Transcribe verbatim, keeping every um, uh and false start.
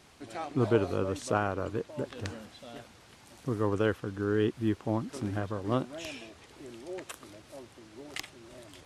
A little bit of the other side of it, but uh, we'll go over there for great viewpoints and have our lunch.